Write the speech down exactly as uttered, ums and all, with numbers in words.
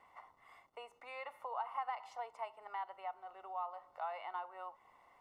These beautiful, I have actually taken them out of the oven a little while ago, and I will